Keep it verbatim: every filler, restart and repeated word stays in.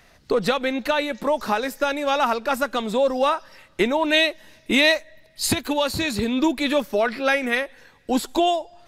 तो जब इनका ये प्रो खालिस्तानी वाला हल्का सा कमजोर हुआ, इन्होंने ये सिख वर्सेस हिंदू की जो फॉल्ट लाइन है उसको